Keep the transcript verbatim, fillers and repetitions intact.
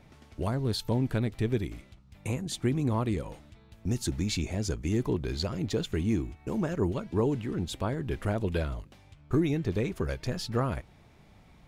wireless phone connectivity, and streaming audio. Mitsubishi has a vehicle designed just for you, no matter what road you're inspired to travel down. Hurry in today for a test drive.